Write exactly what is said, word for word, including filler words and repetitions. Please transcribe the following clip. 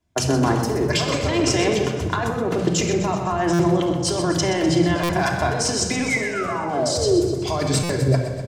That's been mine too. Okay, thanks, Sam. I grew up with the chicken pot pies and the little silver tins, you know. This is beautifully balanced. The pie just goes, yeah.